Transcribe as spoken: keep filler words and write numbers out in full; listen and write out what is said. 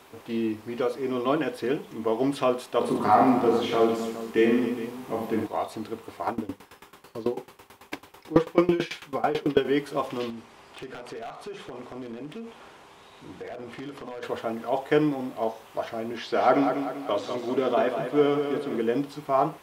die Midas E null neun erzählen, warum es halt dazu kam, dass ich halt den auf dem Kroatien-Trip gefahren bin. Also ursprünglich war ich unterwegs auf einem T K C achtzig von Continental. Werden viele von euch wahrscheinlich auch kennen und auch wahrscheinlich sagen, dass es ein guter Reifen für hier zum Gelände zu fahren.